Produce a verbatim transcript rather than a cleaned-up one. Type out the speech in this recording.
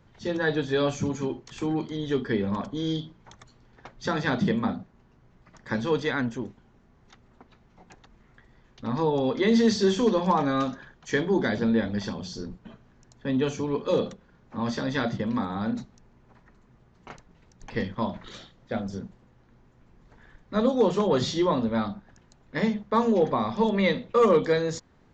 现在就只要输出输入一就可以了哈，一向下填满 ，Ctrl 键按住。然后研习时数的话呢，全部改成两个小时，所以你就输入二，然后向下填满 ，OK 哈，这样子。那如果说我希望怎么样？哎，帮我把后面二跟